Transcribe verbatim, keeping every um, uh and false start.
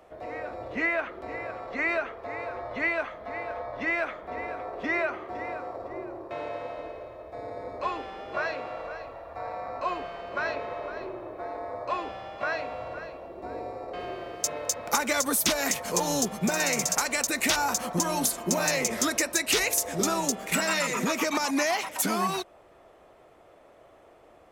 Yeah, yeah, yeah, yeah, yeah, yeah. Ooh, man. Ooh, man. Ooh, man. I got respect, ooh, man. I got the car, Bruce Wayne. Look at the kicks, Luke Kane. Look at my neck, too.